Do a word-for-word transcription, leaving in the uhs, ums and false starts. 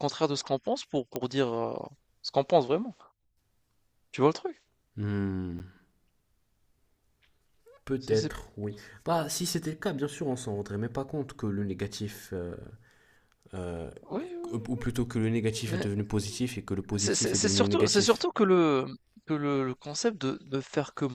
contraire de ce qu'on pense pour, pour dire euh, ce qu'on pense vraiment. Tu vois le truc? Hmm, C'est, c'est- peut-être, oui. Bah, si c'était le cas, bien sûr, on s'en rendrait même pas compte que le négatif, euh, euh, Oui, oui, ou oui. plutôt que le négatif est Mais devenu positif et que le c'est positif c'est- est c'est devenu surtout, c'est négatif. surtout que le, que le, le concept de ne faire que